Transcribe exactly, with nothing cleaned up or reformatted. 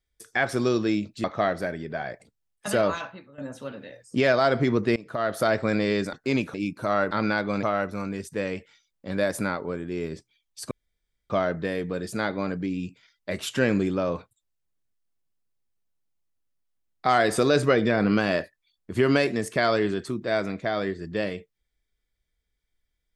absolutely carbs out of your diet. I so, think a lot of people think that's what it is. Yeah, a lot of people think carb cycling is any eat carbs. I'm not going to carbs on this day, and that's not what it is. It's going to be a carb day, but it's not going to be extremely low. All right, so let's break down the math. If your maintenance calories are two thousand calories a day,